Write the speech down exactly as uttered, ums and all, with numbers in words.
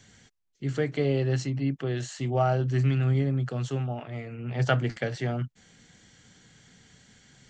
Y fue que decidí pues igual disminuir mi consumo en esta aplicación.